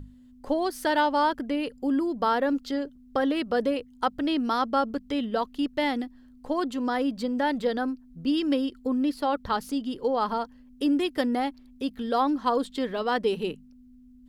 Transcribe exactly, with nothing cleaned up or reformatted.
खो सरावाक दे उलु बारम च पले बधे अपने मां बब्ब ते लौह्की भैन खो जुमाई जिंदा जनम बीह् मई उन्नी सौ ठासी गी होआ हा, इं'दे कन्नै इक लान्गहाउस च र'वा दे हे।